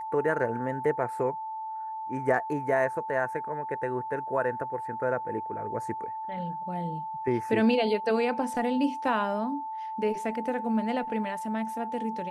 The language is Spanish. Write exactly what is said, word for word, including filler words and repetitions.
historia realmente pasó y ya, y ya eso te hace como que te guste el cuarenta por ciento de la película, algo así pues. Tal cual. Sí, Pero sí. mira, yo te voy a pasar el listado de esa que te recomendé, la primera se llama Extraterritorial.